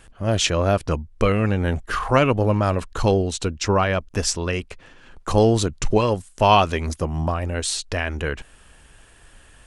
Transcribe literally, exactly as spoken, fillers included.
I shall have to burn an incredible amount of coals to dry up this lake. Coals at twelve farthings the miner's standard.